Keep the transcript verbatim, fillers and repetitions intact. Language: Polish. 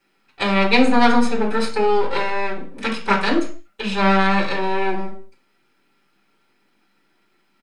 Więc znalazłam sobie po prostu taki patent, że